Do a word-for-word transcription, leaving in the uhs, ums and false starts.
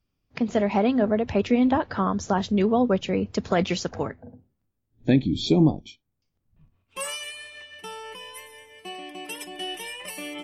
consider heading over to patreon.com slash newworldwitchery to pledge your support. Thank you so much.